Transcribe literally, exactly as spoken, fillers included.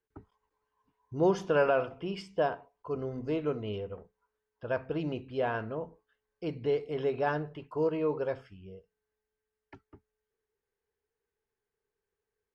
Mostra l'artista con un velo nero, tra primi piano ed eleganti coreografie.